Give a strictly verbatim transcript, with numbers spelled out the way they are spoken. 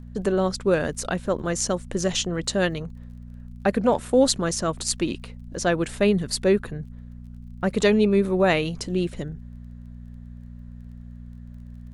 At the last words, I felt my self-possession returning. I could not force myself to speak, as I would fain have spoken. I could only move away to leave him.